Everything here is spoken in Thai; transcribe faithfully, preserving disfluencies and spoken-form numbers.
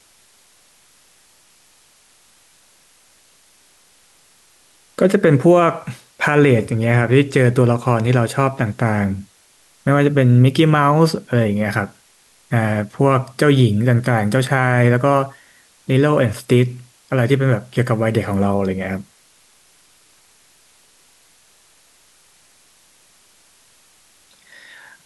ก็จะเป็นพวกพาเลทอย่างเงี้ยครับที่เจอตัวละครที่เราชอบต่างๆไม่ว่าจะเป็นมิกกี้เมาส์อะไรอย่างเงี้ยครับอ่าพวกเจ้าหญิงต่างๆเจ้าชายแล้วก็ลิโลแอนด์สติชอะไรที่เป็นแบบเกี่ยวกับวัยเด็กของเราอะไรเงี้ยครับ